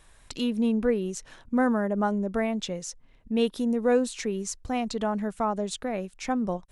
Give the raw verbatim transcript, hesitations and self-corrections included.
The evening breeze murmured among the branches, making the rose trees planted on her father's grave tremble.